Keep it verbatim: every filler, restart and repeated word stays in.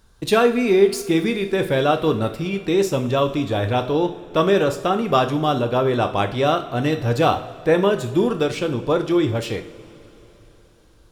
HIV AIDS કેવી રીતે ફેલાતો નથી તે સમજાવતી જાહેરાતો તમે રસ્તાની બાજુમાં લગાવેલા પાટિયા અને ધજા તેમજ દૂરદર્શન ઉપર જોઈ હશે.